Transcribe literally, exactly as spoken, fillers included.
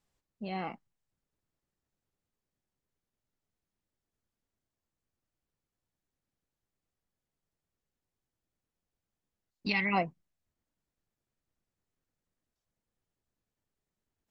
Dạ. Dạ rồi.